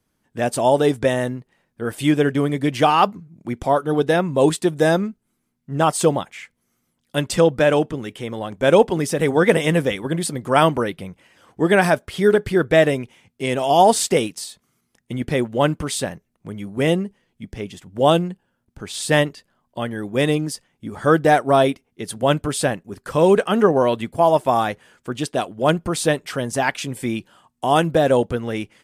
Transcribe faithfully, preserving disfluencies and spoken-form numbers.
That's all they've been. There are a few that are doing a good job. We partner with them. Most of them, not so much. Until Bet Openly came along. Bet Openly said, hey, we're going to innovate. We're going to do something groundbreaking. We're going to have peer-to-peer betting in all states, and you pay one percent. When you win, you pay just one percent on your winnings. You heard that right. It's one percent. With code Underworld, you qualify for just that one percent transaction fee on Bet Openly.